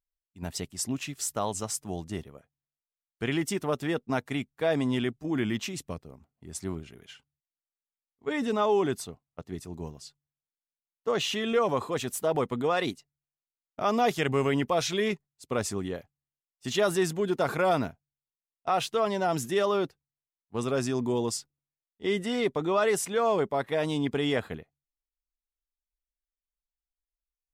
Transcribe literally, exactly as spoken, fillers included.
и на всякий случай встал за ствол дерева. Прилетит в ответ на крик камень или пуля, лечись потом, если выживешь. «Выйди на улицу», — ответил голос. «Тощий Лёва хочет с тобой поговорить». «А нахер бы вы не пошли?» — спросил я. «Сейчас здесь будет охрана». «А что они нам сделают?» — возразил голос. «Иди, поговори с Лёвой, пока они не приехали».